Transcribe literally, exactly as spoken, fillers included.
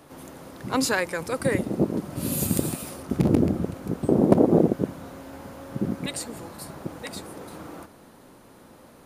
Aan de zijkant, oké. Okay. Niks gevoeld. Niks gevoeld.